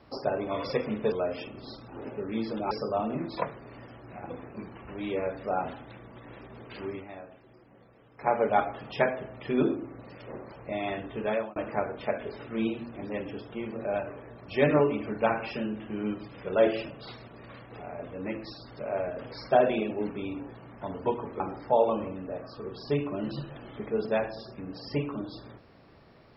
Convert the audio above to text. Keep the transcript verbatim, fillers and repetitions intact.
Studying on Second Thessalonians. The reason Thessalonians, uh, we have uh, we have covered up to chapter two, and today I want to cover chapter three, and then just give a general introduction to Galatians. Uh, the next uh, study will be on the book of Galatians, following that sort of sequence, because that's in sequence